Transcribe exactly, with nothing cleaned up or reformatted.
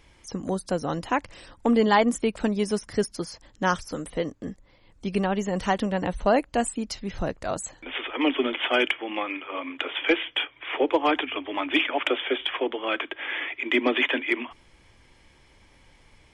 zum Ostersonntag, um den Leidensweg von Jesus Christus nachzuempfinden. Wie genau diese Enthaltung dann erfolgt, das sieht wie folgt aus. Es ist einmal so eine Zeit, wo man ähm, das Fest vorbereitet oder wo man sich auf das Fest vorbereitet, indem man sich dann eben